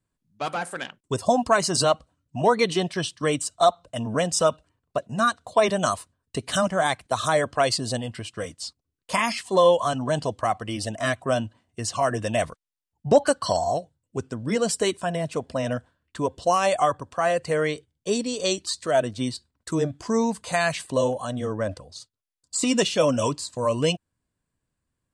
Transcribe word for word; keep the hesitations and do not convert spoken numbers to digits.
Bye-bye for now. With home prices up, mortgage interest rates up, and rents up, but not quite enough to counteract the higher prices and interest rates. Cash flow on rental properties in Akron is harder than ever. Book a call with the Real Estate Financial Planner to apply our proprietary eighty-eight strategies to improve cash flow on your rentals. See the show notes for a link